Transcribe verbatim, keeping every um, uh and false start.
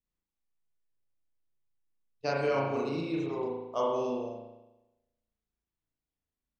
Já viu algum livro, algum